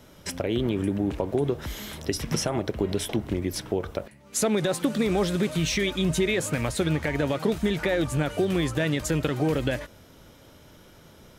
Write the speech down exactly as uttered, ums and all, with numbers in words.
Строение в любую погоду. То есть это самый такой доступный вид спорта. Самый доступный может быть еще и интересным, особенно когда вокруг мелькают знакомые здания центра города.